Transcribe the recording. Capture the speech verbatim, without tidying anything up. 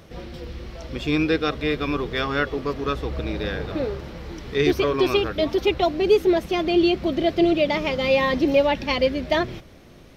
Machine ਦੇ ਕਰਕੇ ਕੰਮ ਰੁਕਿਆ ਹੋਇਆ, ਟੋਬਾ ਪੂਰਾ ਸੁੱਕ ਨਹੀਂ ਰਿਹਾ ਹੈਗਾ। ਇਹੀ ਪ੍ਰੋਬਲਮ ਹੈ ਸਾਡੀ। ਤੁਸੀਂ ਟੋਬੇ ਦੀ ਸਮੱਸਿਆ ਦੇ ਲਈ ਕੁਦਰਤ ਨੂੰ ਜਿਹੜਾ ਹੈਗਾ ਆ ਜ਼ਿੰਮੇਵਾਰ ਠਹਿਰੇ ਦਿੱਤਾ।